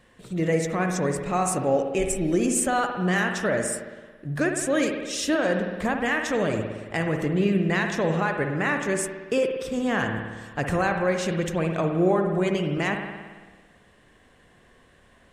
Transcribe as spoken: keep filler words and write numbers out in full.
Today's crime story is possible. It's Leesa Mattress. Good sleep should come naturally, and with the new natural hybrid mattress, it can. A collaboration between award-winning mat